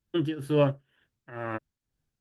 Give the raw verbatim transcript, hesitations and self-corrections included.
就是说，呃